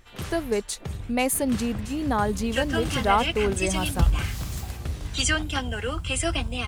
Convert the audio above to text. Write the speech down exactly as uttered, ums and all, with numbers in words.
ਵਾਸਤਵ ਵਿੱਚ ਮੈਂ ਸੰਜੀਦਗੀ ਨਾਲ ਜੀਵਨ ਵਿੱਚ ਰਾਹ ਤੋਲ ਰਿਹਾ ਸਾਂ। 기존 경로로 계속 안내합니다.